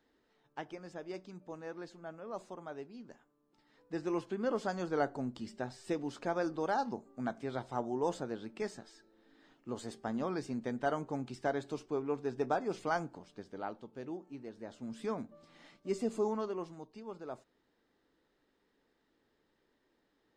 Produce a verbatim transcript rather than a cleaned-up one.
a quienes había que imponerles una nueva forma de vida. Desde los primeros años de la conquista se buscaba el Dorado, una tierra fabulosa de riquezas. Los españoles intentaron conquistar estos pueblos desde varios flancos, desde el Alto Perú y desde Asunción, y ese fue uno de los motivos de la